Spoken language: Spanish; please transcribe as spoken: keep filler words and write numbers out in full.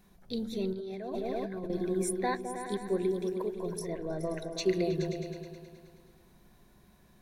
Ingeniero, novelista y político conservador chileno.